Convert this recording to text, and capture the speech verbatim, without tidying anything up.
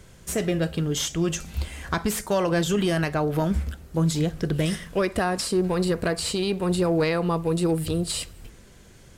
Recebendo aqui no estúdio a psicóloga Juliana Galvão. Bom dia, tudo bem? Oi, Tati, bom dia para ti, bom dia, Welma, bom dia, ouvinte.